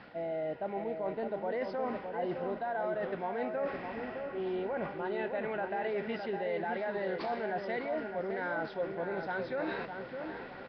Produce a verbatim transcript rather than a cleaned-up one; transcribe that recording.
Eh, estamos muy contentos por eso, a disfrutar ahora este momento. Y bueno, mañana tenemos la tarea difícil de largar del fondo en la serie por una, por una sanción.